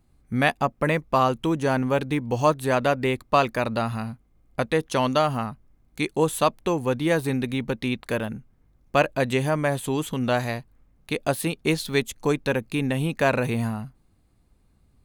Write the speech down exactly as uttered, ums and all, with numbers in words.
ਮੈਂ ਆਪਣੇ ਪਾਲਤੂ ਜਾਨਵਰ ਦੀ ਬਹੁਤ ਜ਼ਿਆਦਾ ਦੇਖਭਾਲ ਕਰਦਾ ਹਾਂ ਅਤੇ ਚਾਹੁੰਦਾ ਹਾਂ ਕਿ ਉਹ ਸਭ ਤੋਂ ਵਧੀਆ ਜ਼ਿੰਦਗੀ ਬਤੀਤ ਕਰਨ, ਪਰ ਅਜਿਹਾ ਮਹਿਸੂਸ ਹੁੰਦਾ ਹੈ ਕਿ ਅਸੀਂ ਇਸ ਵਿੱਚ ਕੋਈ ਤਰੱਕੀ ਨਹੀਂ ਕਰ ਰਹੇ ਹਾਂ।